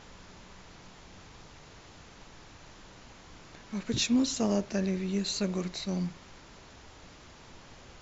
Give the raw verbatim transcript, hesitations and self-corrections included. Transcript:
а почему салат оливье с огурцом